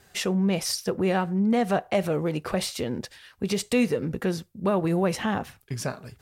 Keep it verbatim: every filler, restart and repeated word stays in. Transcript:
myths that we have never, ever really questioned. We just do them because, well, we always have. Exactly.